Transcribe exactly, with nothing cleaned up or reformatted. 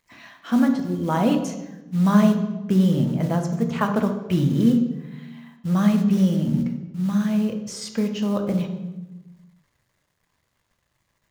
How much light my being, and that's with a capital B, my being, my spiritual and